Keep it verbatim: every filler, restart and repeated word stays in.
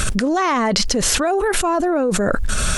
glad to throw her father over.